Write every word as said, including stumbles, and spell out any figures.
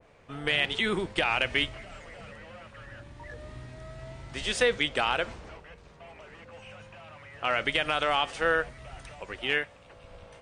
Man, you gotta be. Did you say we got him? Alright, we got another officer over here.